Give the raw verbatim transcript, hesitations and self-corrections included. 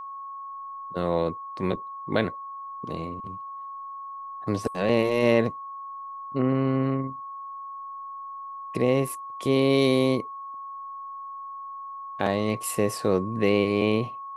No, tú me- bueno, eh, vamos a ver. Mm, ¿crees que hay exceso de